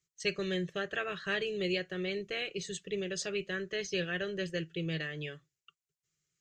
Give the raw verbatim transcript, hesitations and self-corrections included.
Se comenzó a trabajar inmediatamente y sus primeros habitantes llegaron desde el primer año.